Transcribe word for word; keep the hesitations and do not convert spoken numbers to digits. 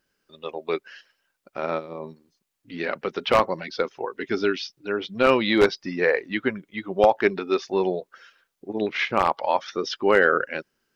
in the middle, but um, yeah, but the chocolate makes up for it because there's there's no U S D A. You can you can walk into this little little shop off the square and